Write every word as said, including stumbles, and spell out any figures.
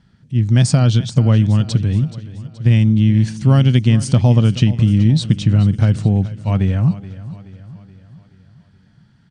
you've massaged it to the way you want it to be, then you've thrown it against a whole lot of G P Us, which you've only paid for by the hour.